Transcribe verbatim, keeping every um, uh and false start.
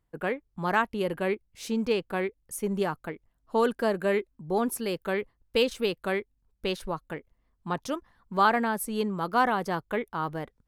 மராட்டியர்கள், ஷிண்டேக்கள், சிந்தியாக்கள், ஹோல்கர்கள், போன்ஸ்லேக்கள், பேஷ்வேக்கள் (பேஷ்வாக்கள்) மற்றும் வாரணாசியின் மகாராஜாக்கள் ஆவர்.